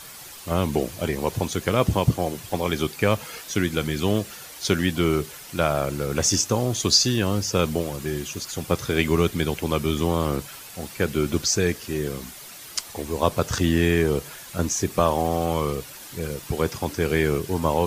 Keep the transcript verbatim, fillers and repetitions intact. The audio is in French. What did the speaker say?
Hein, bon, allez, on va prendre ce cas-là, après, après on prendra les autres cas, celui de la maison, celui de la, la, l'assistance aussi, hein, ça, bon, des choses qui sont pas très rigolotes, mais dont on a besoin euh, en cas de, d'obsèques et euh, qu'on veut rapatrier euh, un de ses parents euh, euh, pour être enterré euh, au Maroc.